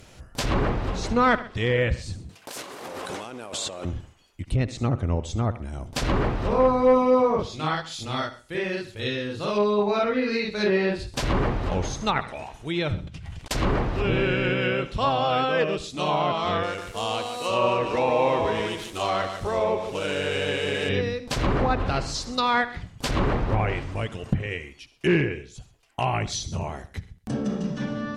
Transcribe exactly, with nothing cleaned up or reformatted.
Snark this. Come on now, son. You can't snark an old snark now. Oh, snark, snark, fizz, fizz, oh, what a relief it is. Oh, snark off, will ya? Lift high the snark, the roaring snark proclaim. What the snark? Ryan Michael Page is I Snark.